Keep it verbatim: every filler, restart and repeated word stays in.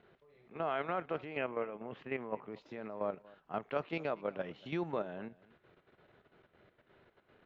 No, I'm not talking about a Muslim or Christian or what. I'm talking about a human